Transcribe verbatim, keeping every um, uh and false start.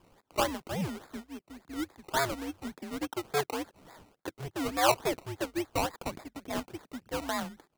By obeying the Soviet techniques and finally in political circles, the people analysis of this last country began to speak their minds.